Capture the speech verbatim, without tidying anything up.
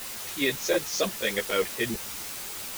He had said something about hidden